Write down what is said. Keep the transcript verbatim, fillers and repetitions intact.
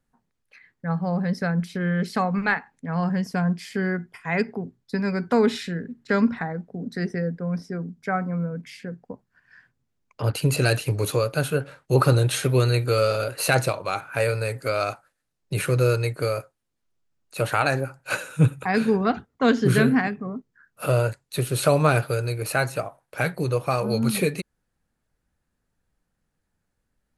然后很喜欢吃烧麦，然后很喜欢吃排骨，就那个豆豉蒸排骨这些东西，我不知道你有没有吃过。哦，听起来挺不错，但是我可能吃过那个虾饺吧，还有那个你说的那个叫啥来着？排骨，豆豉蒸排骨。呃，就是烧麦和那个虾饺。排骨的话，我不确哦定。